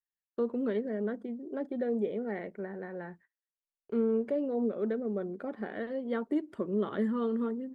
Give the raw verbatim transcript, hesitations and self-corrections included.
Tôi cũng nghĩ là nó chỉ nó chỉ đơn giản là là là là, ừm, cái ngôn ngữ để mà mình có thể giao tiếp thuận lợi hơn thôi chứ